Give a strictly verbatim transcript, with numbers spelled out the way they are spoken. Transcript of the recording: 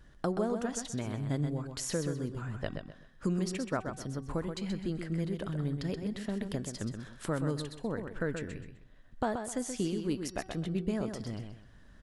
A well-dressed man then walked surlily by them, whom Mister Robinson reported to have been committed on an indictment found against him for a most horrid perjury. But, says he, we expect him to be bailed today.